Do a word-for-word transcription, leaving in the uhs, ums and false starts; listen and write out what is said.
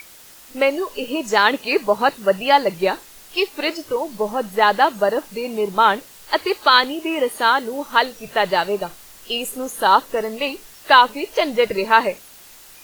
ਮੈਨੂੰ ਇਹ ਜਾਣ ਕੇ ਬਹੁਤ ਵਧੀਆ ਲੱਗਿਆ ਕਿ ਫਰਿੱਜ ਤੋਂ ਬਹੁਤ ਜ਼ਿਆਦਾ ਬਰਫ਼ ਦੇ ਨਿਰਮਾਣ ਅਤੇ ਪਾਣੀ ਦੇ ਰਸਾਂ ਨੂੰ ਹੱਲ ਕੀਤਾ ਜਾਵੇਗਾ। ਇਸ ਨੂੰ ਸਾਫ਼ ਕਰਨ ਲਈ ਕਾਫ਼ੀ ਝੰਜਟ ਰਿਹਾ ਹੈ।